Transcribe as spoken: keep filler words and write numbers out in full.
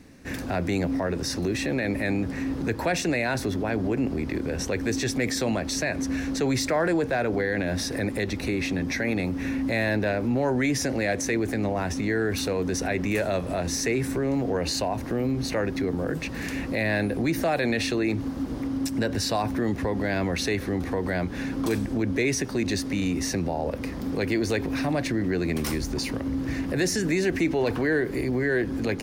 uh, being a part of the solution. And, and the question they asked was, why wouldn't we do this? Like, this just makes so much sense. So we started with that awareness and education and training. And uh, more recently, I'd say within the last year or so, this idea of a safe room or a soft room started to emerge. And we thought initially that the soft room program or safe room program would, would basically just be symbolic. Like, it was like, how much are we really going to use this room? And this is these are people like we're we're like